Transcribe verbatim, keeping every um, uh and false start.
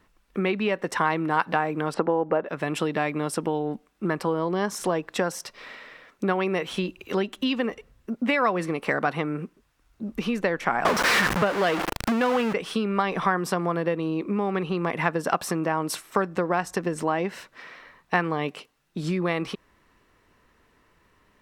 maybe at the time not diagnosable, but eventually diagnosable mental illness. Like just knowing that he, like even, they're always going to care about him. He's their child. But like knowing that he might harm someone at any moment, he might have his ups and downs for the rest of his life. And like you and he